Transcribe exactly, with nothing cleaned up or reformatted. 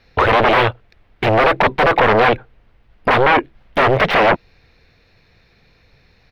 ഇങ്ങനെ കുത്തനെ കുറഞ്ഞാൽ ഞങ്ങൾ എന്ത് ചെയ്യും?